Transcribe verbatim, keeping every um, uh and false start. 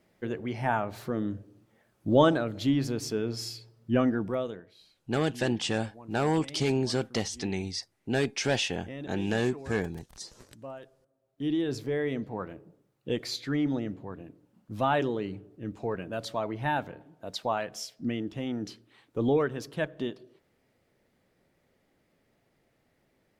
that we have from one of Jesus's younger brothers. No adventure, no old kings or destinies, no treasure and no pyramids. But it is very important, extremely important, vitally important. That's why we have it. That's why it's maintained. The Lord has kept it